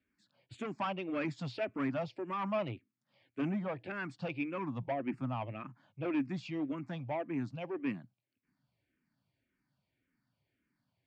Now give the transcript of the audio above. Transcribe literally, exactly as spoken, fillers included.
still finding ways to separate us from our money. The New York Times, taking note of the Barbie phenomena, noted this year one thing Barbie has never been: